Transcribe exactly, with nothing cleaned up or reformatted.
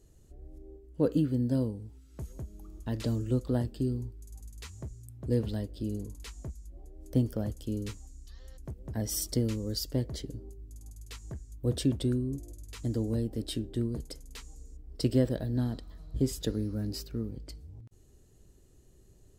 For even though I don't look like you, live like you, think like you, I still respect you. What you do and the way that you do it, together or not, history runs through it.